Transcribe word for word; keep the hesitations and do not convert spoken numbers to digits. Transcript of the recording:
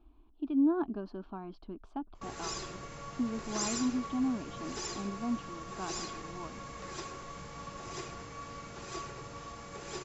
He did not go so far as to accept that offer. He was wise in his generation, and eventually got his reward.